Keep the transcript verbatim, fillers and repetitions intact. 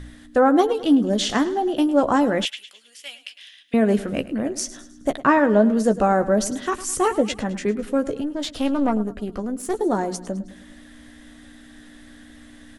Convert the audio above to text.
There are many English and many Anglo-Irish people who think, merely from ignorance, that Ireland was a barbarous and half-savage country before the English came among the people and civilized them.